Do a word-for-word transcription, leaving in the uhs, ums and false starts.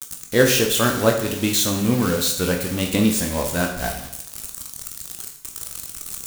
Airships aren't likely to be so numerous that I could make anything off that pattern.